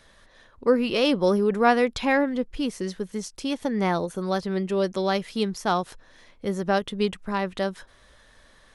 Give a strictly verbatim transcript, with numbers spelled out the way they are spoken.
Were he able, he would rather tear him to pieces with his teeth and nails than let him enjoy the life he himself is about to be deprived of.